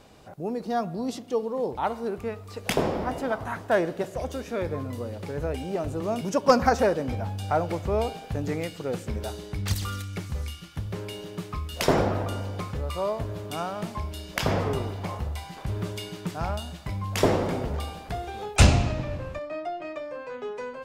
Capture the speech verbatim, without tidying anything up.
몸이 그냥 무의식적으로 알아서 이렇게 하체가 딱딱 이렇게 써주셔야 되는 거예요. 그래서 이 연습은 무조건 하셔야 됩니다. 바른 골프 변쟁이 프로였습니다. 그래서 하나, 둘, 하나,